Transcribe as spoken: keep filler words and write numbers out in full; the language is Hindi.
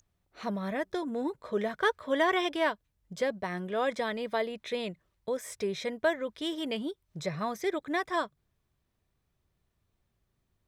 हमारा तो मुँह खुला का खुला रह गया जब बैंगलोर जाने वाली ट्रेन उस स्टेशन पर रुकी ही नहीं जहाँ उसे रुकना था।